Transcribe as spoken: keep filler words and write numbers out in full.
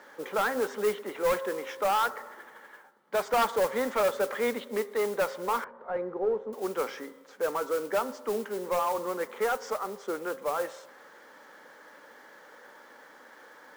Ein kleines Licht, ich leuchte nicht stark. Das darfst du auf jeden Fall aus der Predigt mitnehmen, das macht einen großen Unterschied. Wer mal so im ganz Dunkeln war und nur eine Kerze anzündet, weiß,